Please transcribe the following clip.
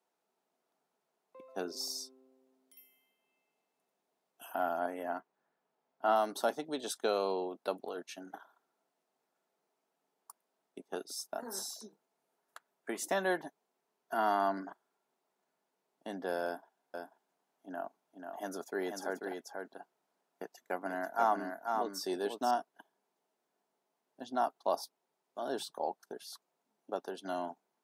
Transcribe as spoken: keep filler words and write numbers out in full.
because, uh, yeah. Um, so I think we just go double urchin, because that's pretty standard, um, and, uh, uh, you know, you know, hands of three, it's hard three, it's hard to get to governor. Um, um, let's see, there's not, there's not plus, well, there's skulk, there's, but there's no